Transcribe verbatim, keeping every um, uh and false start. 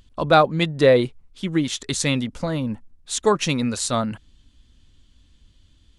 About midday, he reached a sandy plain, scorching in the sun.